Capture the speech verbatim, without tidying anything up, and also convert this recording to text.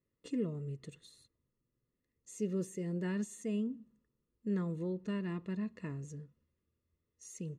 quilômetros. Se você andar cem, não voltará para casa. Simples.